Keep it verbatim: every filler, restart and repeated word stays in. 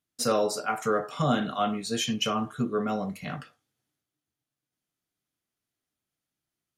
themselves after a pun on musician John Cougar Mellencamp.